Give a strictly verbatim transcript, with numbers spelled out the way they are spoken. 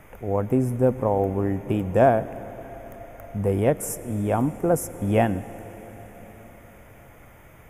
what is the probability that the x m plus n